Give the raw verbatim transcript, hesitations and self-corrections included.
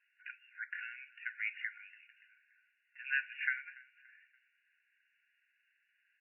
to overcome to reach your goals. And that's truth.